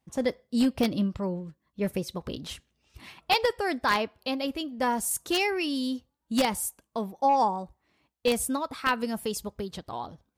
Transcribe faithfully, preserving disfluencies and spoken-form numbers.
so that you can improve your Facebook page. And the third type, and I think the scariest of all, is not having a Facebook page at all.